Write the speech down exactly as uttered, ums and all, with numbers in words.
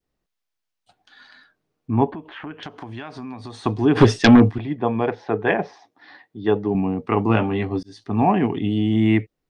Ну, тут швидше пов'язано з особливостями боліда "Мерседес", я думаю, проблеми його зі спиною. І